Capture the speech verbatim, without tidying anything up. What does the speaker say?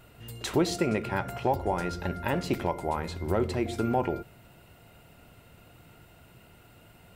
Twisting the cap clockwise and anti-clockwise rotates the model.